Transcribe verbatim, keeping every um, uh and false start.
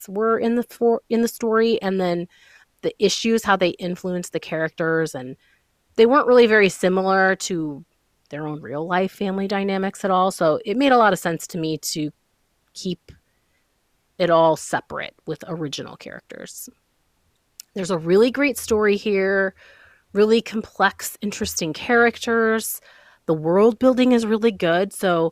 were in the for in the story, and then the issues, how they influenced the characters, and they weren't really very similar to their own real life family dynamics at all. So it made a lot of sense to me to keep it all separate with original characters. There's a really great story here, really complex, interesting characters. The world building is really good. So